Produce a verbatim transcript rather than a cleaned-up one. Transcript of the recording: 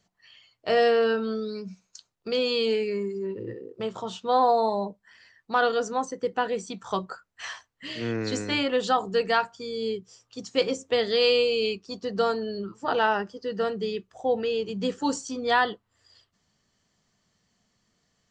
Euh, mais, mais franchement, malheureusement, c'était pas réciproque. Tu Hmm. sais, le genre de gars qui, qui te fait espérer, qui te donne, voilà, qui te donde des promesses, des, des faux signaux.